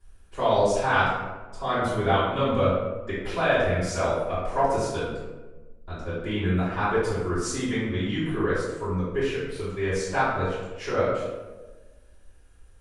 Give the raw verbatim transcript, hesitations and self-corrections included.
Charles had, times without number, declared himself a Protestant, and had been in the habit of receiving the Eucharist from the bishops of the established church.